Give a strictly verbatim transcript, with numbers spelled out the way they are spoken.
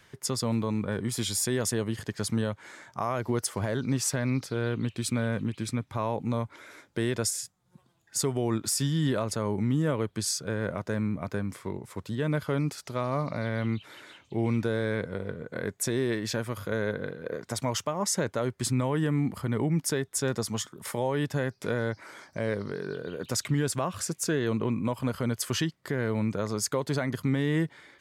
sondern äh, uns ist es sehr, sehr wichtig, dass wir A, ein gutes Verhältnis haben äh, mit unseren, mit unseren Partnern, B, dass sowohl sie als auch wir etwas äh, an dem, an dem verdienen können dran. Ähm, und äh, C ist einfach, äh, dass man auch Spass hat, auch etwas Neuem können umzusetzen, dass man Freude hat, äh, äh, das Gemüse wachsen zu sehen und, und nachher können zu verschicken. Und also es geht uns eigentlich mehr